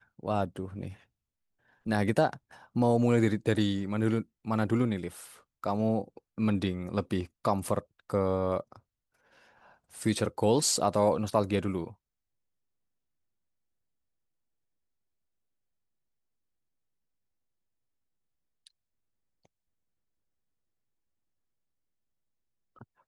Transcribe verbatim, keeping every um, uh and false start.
Waduh nih. Nah, kita mau mulai dari dari mana dulu mana dulu nih, Liv? Kamu mending lebih comfort ke future goals atau nostalgia dulu?